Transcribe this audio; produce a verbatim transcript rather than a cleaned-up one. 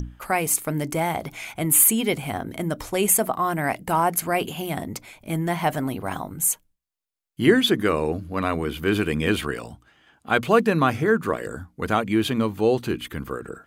Christ from the dead and seated him in the place of honor at God's right hand in the heavenly realms. Years ago, when I was visiting Israel, I plugged in my hairdryer without using a voltage converter.